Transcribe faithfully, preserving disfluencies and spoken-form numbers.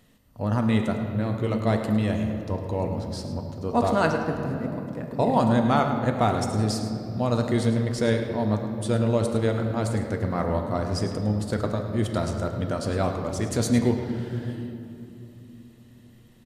Onhan niitä, ne on kyllä kaikki miehiä top kolmosessa. Mutta tuota... Onko naiset yhtä hyviä kompia? On, en mä epäile sitä. Siis monelta kysyn, niin miksei ole syönyt loistavia naistenkin tekemään ruokaa. Ja sitten mun mielestä se ei katso yhtään sitä, että mitä on se jalkavälissä. Itse asiassa niin kuin